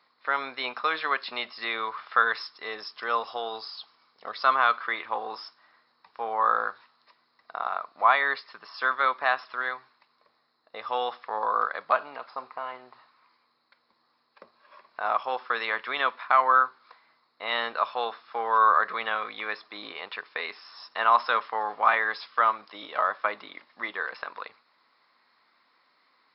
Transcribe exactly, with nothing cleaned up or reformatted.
From the enclosure, what you need to do first is drill holes, or somehow create holes for uh, wires to the servo pass-through, a hole for a button of some kind, a hole for the Arduino power, and a hole for Arduino U S B interface, and also for wires from the R F I D reader assembly.